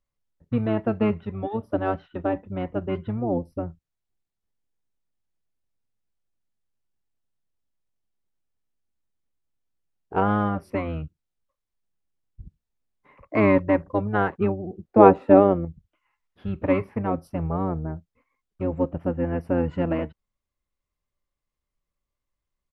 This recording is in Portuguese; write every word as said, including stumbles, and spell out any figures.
Pimenta dedo de moça, né? Eu acho que vai pimenta dedo de moça. Ah, sim. É, deve combinar. Eu tô achando que para esse final de semana eu vou estar fazendo essa geleia